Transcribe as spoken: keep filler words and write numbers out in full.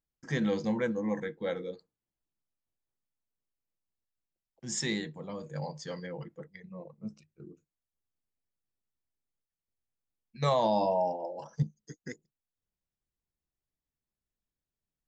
Es que los nombres no los recuerdo. Sí, por la última opción me voy porque no, no estoy seguro. No.